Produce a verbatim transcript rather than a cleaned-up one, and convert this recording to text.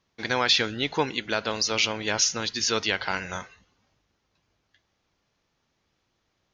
Ciągnęła się nikłą i bladą zorzą jasność zodjakalna.